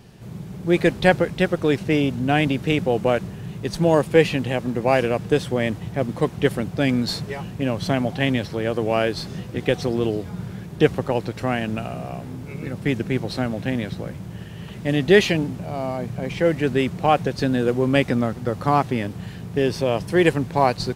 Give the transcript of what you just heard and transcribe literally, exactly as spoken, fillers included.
We could typically feed ninety people, but it's more efficient to have them divided up this way and have them cook different things, yeah. you know, simultaneously. Otherwise, it gets a little difficult to try and um, you know, feed the people simultaneously. In addition, uh, I showed you the pot that's in there that we're making the, the coffee in. There's uh, three different pots. The